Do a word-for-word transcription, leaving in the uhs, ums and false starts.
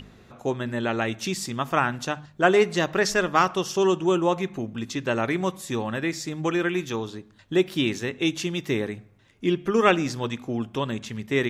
Come nella laicissima Francia, la legge ha preservato solo due luoghi pubblici dalla rimozione dei simboli religiosi, le chiese e i cimiteri. Il pluralismo di culto nei cimiteri